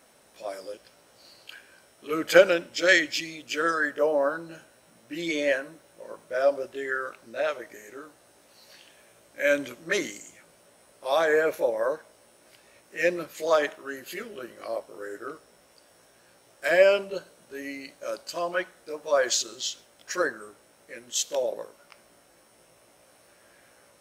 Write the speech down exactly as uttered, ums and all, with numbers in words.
pilot. Lieutenant J G Jerry Dorn, B N, or Bombardier Navigator, and me, I F R, in-flight refueling operator, and the Atomic Devices trigger installer.